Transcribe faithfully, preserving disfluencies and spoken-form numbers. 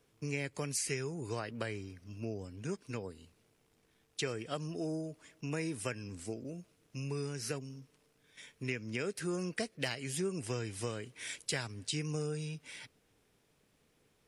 Nghe con sếu gọi bầy mùa nước nổi, trời âm u mây vần vũ mưa rông. Niềm nhớ thương cách đại dương vời vợi, chàm chim ơi